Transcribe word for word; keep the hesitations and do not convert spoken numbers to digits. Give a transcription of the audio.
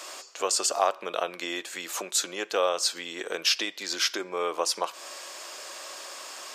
was das Atmen angeht. Wie funktioniert das? Wie entsteht diese Stimme? Was macht